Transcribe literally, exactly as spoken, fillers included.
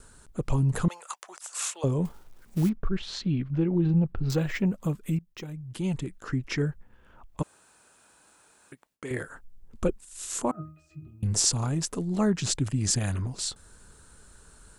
Upon coming up with the floe, we perceived that it was in the possession of a gigantic creature, a bear, but far in size the largest of these animals.